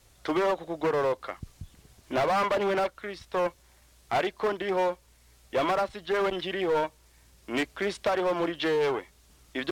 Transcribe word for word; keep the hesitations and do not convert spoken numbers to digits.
tubeho kukugororoka. Nabambanywe na Kristo ariko ndiho, yamara si jewe njiriho, ni Kristo ariho muri jewe.